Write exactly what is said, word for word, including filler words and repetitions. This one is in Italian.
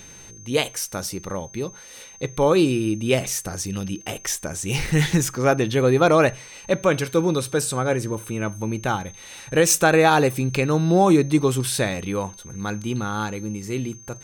di ecstasy proprio, e poi di estasi, no di ecstasy, scusate il gioco di parole, e poi a un certo punto spesso magari si può finire a vomitare. Resta reale finché non muoio, e dico sul serio, insomma il mal di mare, quindi sei lì,